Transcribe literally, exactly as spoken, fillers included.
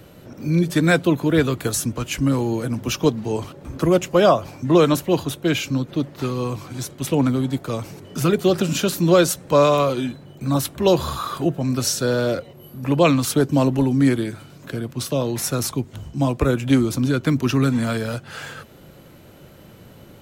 Niti ne toliko v redu, ker sem pač imel eno poškodbo. Drugače pa ja, bilo je nasploh uspešno tudi uh, iz poslovnega vidika. Za leto dva tisoč šestindvajset pa nasploh upam, da se globalno svet malo bolj umiri, ker je postal vse skupaj malo preveč divjo. Se mi zdi, da tempo življenja je